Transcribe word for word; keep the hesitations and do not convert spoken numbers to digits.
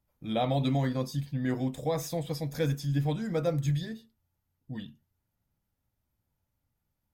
L'amendement identique numéro trois cent soixante-treize est-il défendu, madame Dubié ? Oui.